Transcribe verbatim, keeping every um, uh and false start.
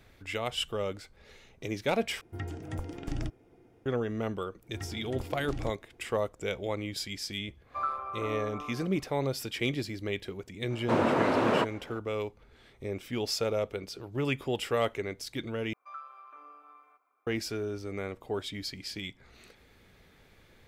Josh Scruggs, and he's got a tr We're gonna remember it's the old Firepunk truck that won U C C, and he's gonna be telling us the changes he's made to it with the engine, the transmission, turbo, and fuel setup. And it's a really cool truck, and it's getting ready races, and then of course U C C.